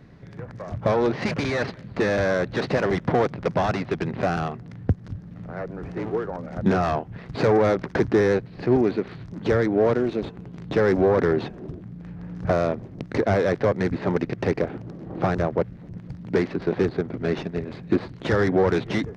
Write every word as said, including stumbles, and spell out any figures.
Oh, the C B S uh, just had a report that the bodies have been found. I hadn't received word on that. No. So uh, could the, who was it, Jerry Waters? Or Jerry Waters. Uh, I, I thought maybe somebody could take a, find out what the basis of his information is. Is Jerry Waters, G,